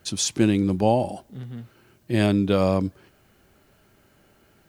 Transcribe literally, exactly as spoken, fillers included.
of spinning the ball. Mm-hmm. And um,